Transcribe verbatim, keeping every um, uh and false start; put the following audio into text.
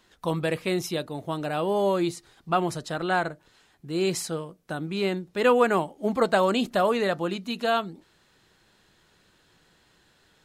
Convergencia con Juan Grabois, vamos a charlar de eso también. Pero bueno, un protagonista hoy de la política